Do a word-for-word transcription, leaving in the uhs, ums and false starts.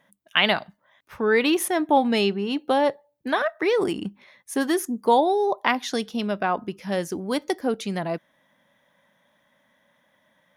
I know. Pretty simple maybe, but not really. So this goal actually came about because with the coaching that I